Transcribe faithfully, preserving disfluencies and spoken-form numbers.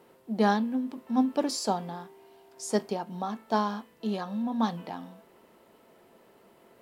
dan mempersona setiap mata yang memandang.